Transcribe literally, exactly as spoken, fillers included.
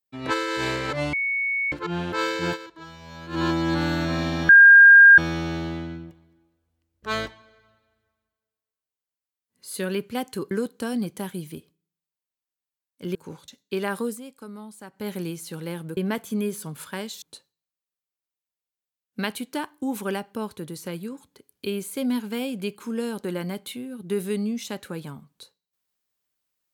Sur les plateaux, l'automne est arrivé. Les courges et la rosée commencent à perler sur l'herbe. Les matinées sont fraîches. Matuta ouvre la porte de sa yourte et s'émerveille des couleurs de la nature devenues chatoyantes.